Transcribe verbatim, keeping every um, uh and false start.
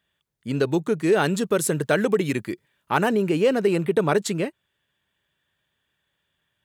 இந்த புக்குக்கு அஞ்சு பர்சண்ட் தள்ளுபடி இருக்கு, ஆனா நீங்க ஏன் அத என்கிட்ட மறைச்சீங்க?